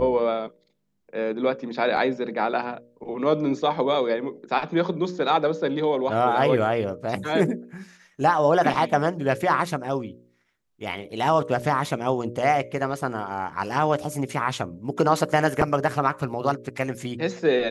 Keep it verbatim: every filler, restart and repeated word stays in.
هو آه، دلوقتي مش عارف عايز يرجع لها، ونقعد ننصحه بقى، يعني ساعات بياخد نص القعده مثلا ليه هو لوحده، اه، اللي هو ايوه ايوه مش عارف. فاهم. لا، واقول لك على حاجه كمان بيبقى فيها عشم قوي. يعني القهوه بتبقى فيها عشم قوي، وانت قاعد كده مثلا ع- على القهوه تحس ان في عشم، ممكن اصلا تلاقي ناس جنبك داخله معاك في الموضوع اللي بتتكلم فيه. تحس